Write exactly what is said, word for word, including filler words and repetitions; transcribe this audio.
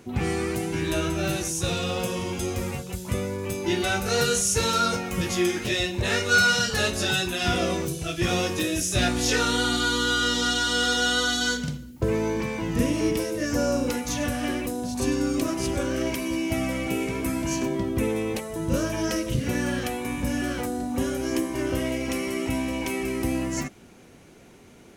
You love her so, you love her so, but you can never let her know of your deception. Baby, though I try to do what's right, but I can't have another night.